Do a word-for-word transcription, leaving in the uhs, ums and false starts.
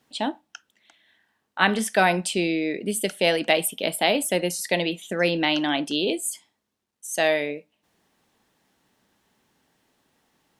I'm just going to, this is a fairly basic essay, so there's just going to be three main ideas. So